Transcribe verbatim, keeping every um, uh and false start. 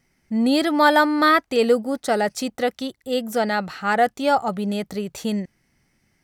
निर्मलम्मा तेलुगु चलचित्रकी एकजना भारतीय अभिनेत्री थिइन्।